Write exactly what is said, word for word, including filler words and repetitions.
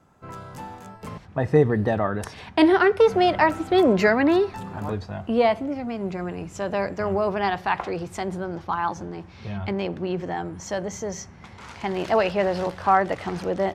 My favorite dead artist. And aren't these made, are these made in Germany? I believe so. Yeah, I think these are made in Germany. So they're they're woven at a factory. He sends them the files and they yeah. and they weave them. So this is kind of neat. Oh wait, here there's a little card that comes with it.